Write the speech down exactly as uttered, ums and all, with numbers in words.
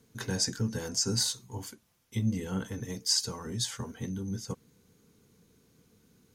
Classical dances of India enact stories from Hindu mythology.